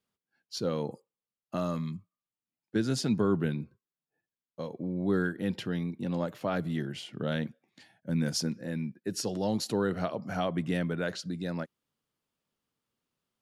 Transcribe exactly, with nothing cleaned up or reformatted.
So um, business and bourbon, uh, we're entering, you know, like five years, right? And this, and, and it's a long story of how, how it began, but it actually began like